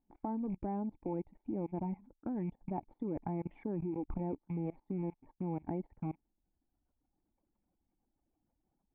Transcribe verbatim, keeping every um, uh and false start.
Farmer Brown's boy to feel that I have earned that suet I am sure he will put out for me as soon as the snow and ice come."